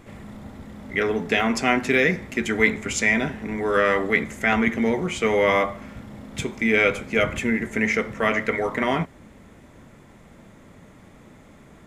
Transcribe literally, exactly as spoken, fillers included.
We got a little downtime today. Kids are waiting for Santa, and we're uh, waiting for family to come over. So uh, took the uh, took the opportunity to finish up a project I'm working on.